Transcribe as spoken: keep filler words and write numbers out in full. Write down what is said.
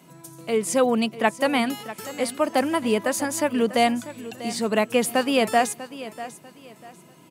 El seu únic tractament és portar una dieta sense gluten i sobre aquesta dieta